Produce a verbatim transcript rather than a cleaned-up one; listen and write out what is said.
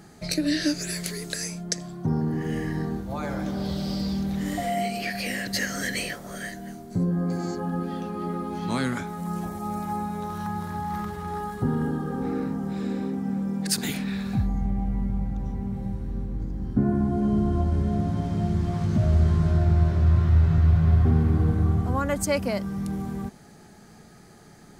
Can I have it every night? Moira. You can't tell anyone. Moira. It's me. I want a ticket.